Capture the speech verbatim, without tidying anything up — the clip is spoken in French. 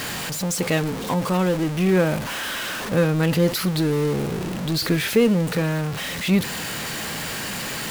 Pour l'instant, c'est quand même encore le début, euh, euh, malgré tout, de, de ce que je fais. Donc, euh, j'ai eu